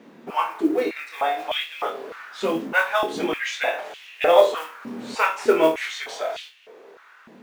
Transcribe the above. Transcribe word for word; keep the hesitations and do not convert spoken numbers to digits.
want to wait until I invite him out. So that helps him understand, and also sets him up for success.